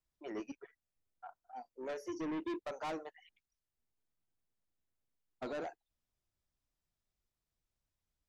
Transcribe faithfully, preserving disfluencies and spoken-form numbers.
मिलेगी। वैसी जलेबी बंगाल में नहीं। अगर